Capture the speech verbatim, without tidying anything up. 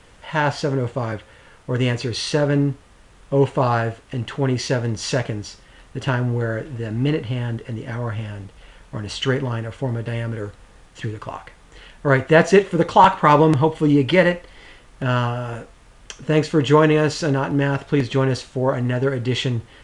past seven oh five, or the answer is seven oh five and twenty-seven seconds, the time where the minute hand and the hour hand are in a straight line or form a diameter through the clock. All right, that's it for the clock problem. Hopefully you get it. Uh, thanks for joining us on Not in Math. Please join us for another edition